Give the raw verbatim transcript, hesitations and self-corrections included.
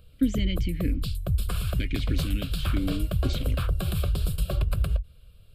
Presented to who? That gets presented to the seller.